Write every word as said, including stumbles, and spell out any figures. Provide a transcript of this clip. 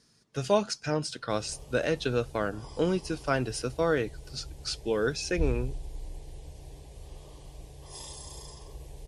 The fox pounced across the edge of the farm, only to find a safari explorer singing.